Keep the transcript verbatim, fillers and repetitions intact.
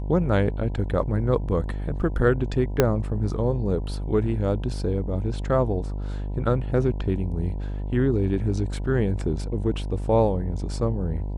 One night I took out my notebook and prepared to take down from his own lips what he had to say about his travels, and unhesitatingly he related his experiences, of which the following is a summary.